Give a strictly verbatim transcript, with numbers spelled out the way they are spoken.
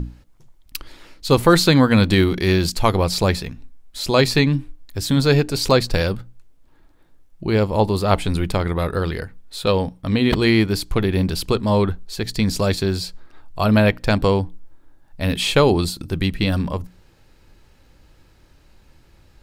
So the first thing we're going to do is talk about slicing. Slicing, as soon as I hit the slice tab, we have all those options we talked about earlier. So immediately this put it into split mode, sixteen slices, automatic tempo, and it shows the B P M of